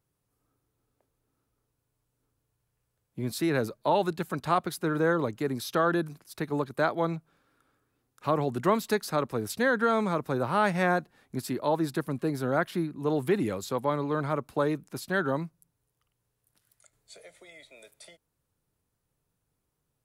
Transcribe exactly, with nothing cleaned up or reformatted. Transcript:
You can see it has all the different topics that are there, like getting started. Let's take a look at that one. How to hold the drumsticks, how to play the snare drum, how to play the hi-hat. You can see all these different things. They're actually little videos. So if I want to learn how to play the snare drum. So if we're using the T